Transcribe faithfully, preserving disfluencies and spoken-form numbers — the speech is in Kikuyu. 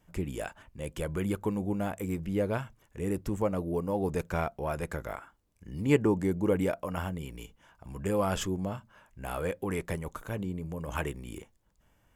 Kiria na ikiambĩrĩria kũnuguna igĩthiaga, rĩrĩ Tufa naguo no gũtheka wathekaga. Niĩ ndũngĩnguraria ona hanini, amu ndĩ wa cuma, nawe ũrĩ kanyũka kanini mũno harĩ niĩ.